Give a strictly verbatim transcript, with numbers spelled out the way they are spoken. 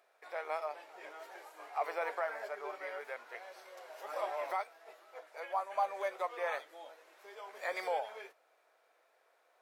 Tell her, obviously the Prime Minister don't deal with them things. In fact, there's one woman who went up there anymore.